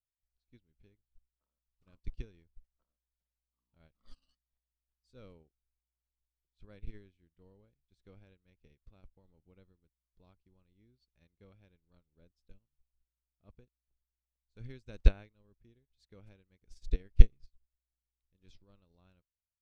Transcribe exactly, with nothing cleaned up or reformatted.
Excuse me, pig. I'm gonna have to kill you. Alright. So, so right here is your doorway. Just go ahead and make a platform of whatever block you want to use, and go ahead and run redstone up it. So here's that diagonal repeater. Just go ahead and make a staircase, and just run a line of